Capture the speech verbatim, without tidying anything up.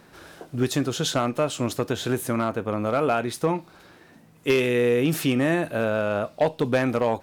duecentosessanta sono state selezionate per andare all'Ariston, e infine eh, otto band rock